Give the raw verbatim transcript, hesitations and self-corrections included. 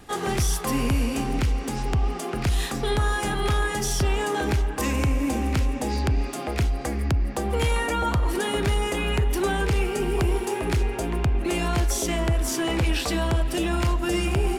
Любви